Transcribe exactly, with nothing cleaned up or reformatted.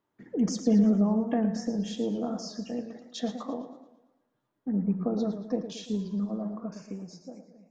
It's been a long time since she last read Chekhov, and because of that she no longer feels like